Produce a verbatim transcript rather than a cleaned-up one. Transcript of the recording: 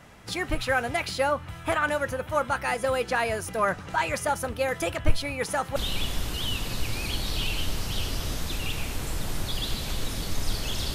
It's your picture on the next show. Head on over to the four Buckeyes O H I O store, buy yourself some gear, take a picture of yourself with